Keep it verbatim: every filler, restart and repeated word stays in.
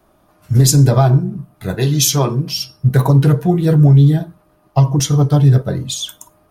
Més endavant rebé lliçons de contrapunt i harmonia al Conservatori de París.